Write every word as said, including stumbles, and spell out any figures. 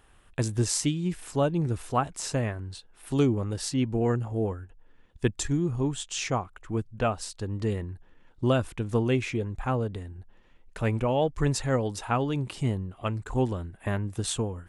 As the sea, flooding the flat sands, flew on the sea-borne horde, the two hosts shocked with dust and din, left of the Latian paladin, clanged all Prince Harold's howling kin on Colan and the sword.